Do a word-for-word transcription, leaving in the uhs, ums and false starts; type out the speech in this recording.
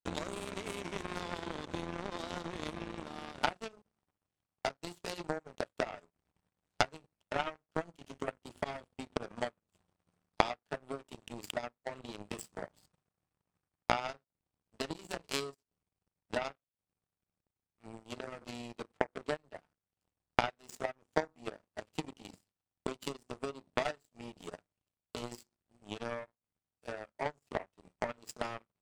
At this very moment of time, I think around twenty to twenty-five people a month are converting to Islam only in this mosque. And the reason is that, you know, the, the propaganda and the Islamophobia activities, which is the very biased media, is, you know, uh, onslaughting on Islam